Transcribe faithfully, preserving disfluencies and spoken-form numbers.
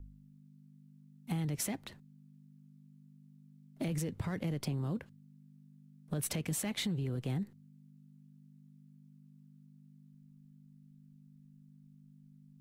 and accept. Exit part editing mode. Let's take a section view again.